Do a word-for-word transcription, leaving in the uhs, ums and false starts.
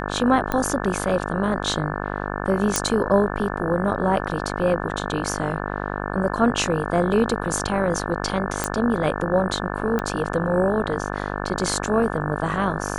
She might possibly save the mansion, though these two old people were not likely to be able to do so. On the contrary, their ludicrous terrors would tend to stimulate the wanton cruelty of the marauders to destroy them with the house.